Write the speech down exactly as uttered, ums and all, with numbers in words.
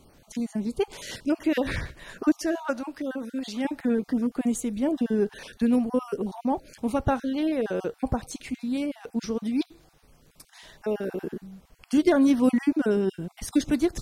tous les invités. Donc, euh, auteur donc, euh, vosgien que, que vous connaissez bien de, de nombreux romans. On va parler euh, en particulier aujourd'hui euh, du dernier volume, euh, est-ce que je peux dire